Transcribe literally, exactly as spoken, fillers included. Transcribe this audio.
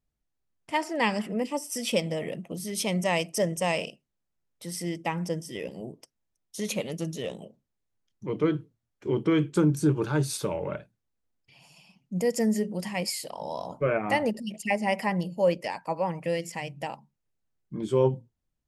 他是哪个？因为他是之前的人，不是现在正在就是当政治人物的，之前的政治人物。我对我对政治不太熟哎。你对政治不太熟哦，对啊，但你可以猜猜看你会的啊，搞不好你就会猜到。你说